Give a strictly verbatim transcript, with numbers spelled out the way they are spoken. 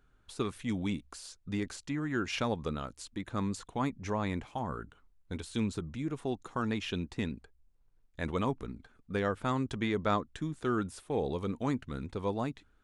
of a few weeks, the exterior shell of the nuts becomes quite dry and hard and assumes a beautiful carnation tint, and when opened, they are found to be about two-thirds full of an ointment of a light